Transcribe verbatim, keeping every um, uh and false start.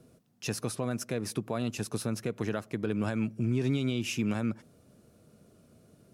československé vystupování, československé požadavky byly mnohem umírněnější, mnohem